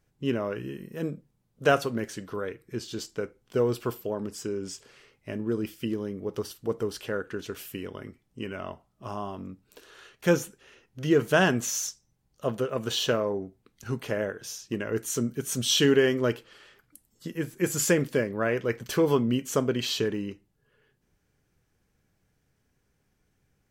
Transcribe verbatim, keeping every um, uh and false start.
you know, and that's what makes it great. It's just that those performances and really feeling what those, what those characters are feeling, you know, um, cause the events of the, of the show, who cares? You know, it's some, it's some shooting, like it's, it's the same thing, right? Like the two of them meet somebody shitty.